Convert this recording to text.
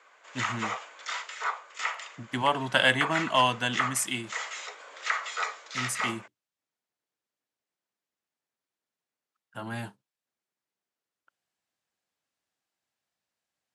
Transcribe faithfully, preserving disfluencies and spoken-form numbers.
اهم. دي برضه تقريبًا آه، ده الMSA. إم إس إيه. تمام.